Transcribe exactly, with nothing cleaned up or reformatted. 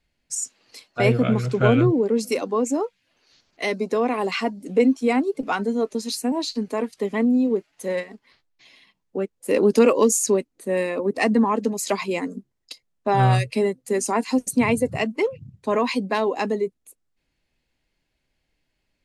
فهي كانت ايوه ايوه مخطوبة له، فعلا. ورشدي أباظة آه، بيدور على حد بنت يعني تبقى عندها تلتاشر سنة عشان تعرف تغني وت... وت... وترقص وت... وتقدم عرض مسرحي يعني. اه. فكانت سعاد حسني عايزة تقدم، فراحت بقى وقبلت